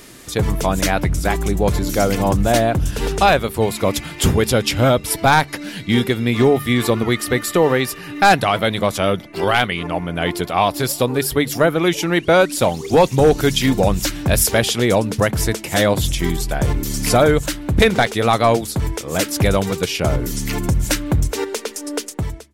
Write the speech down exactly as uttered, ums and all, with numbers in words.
and finding out exactly what is going on there. I have of course got Twitter Chirps back. You give me your views on the week's big stories, and I've only got a Grammy-nominated artist on this week's Revolutionary Bird Song. What more could you want, especially on Brexit Chaos Tuesday? So, pin back your lug holes, let's get on with the show.